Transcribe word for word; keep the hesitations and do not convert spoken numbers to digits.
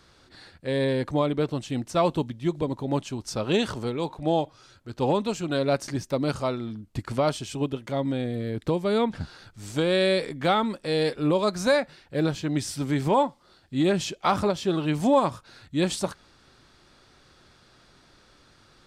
כמו אלי ברטון שימצא אותו בדיוק במקומות שהוא צריך, ולא כמו בטורונטו שהוא נאלץ להסתמך על תקווה ששרודר קם טוב היום, וגם לא רק זה, אלא שמסביבו יש אחלה של ריווח, יש שחק...